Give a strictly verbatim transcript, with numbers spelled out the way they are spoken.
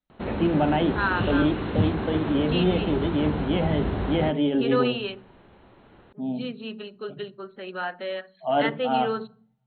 Cutting बनाई हाँ, तो, हाँ, ये, तो, तो ये भी है ये ये है ये है रियल हीरो ही है। जी जी बिल्कुल बिल्कुल सही बात है। ऐसे हीरोज